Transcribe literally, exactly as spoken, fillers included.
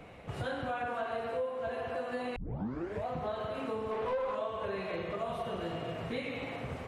सन point वाले को correct कर देंगे और बाकी दोनों को ड्रॉप करेंगे, क्रॉस कर देंगे। ठीक,